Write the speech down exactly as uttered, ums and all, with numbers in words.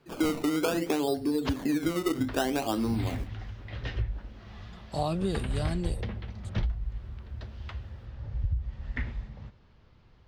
Sörflerdeyken olduğunu düşündüğüm bir tane anım var. Abi yani